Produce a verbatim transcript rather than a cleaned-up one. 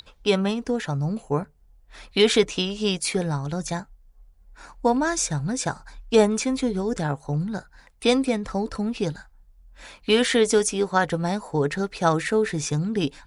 也没多少农活，于是提议去姥姥家。我妈想了想，眼睛就有点红了，点点头同意了。于是就计划着买火车票，收拾行李，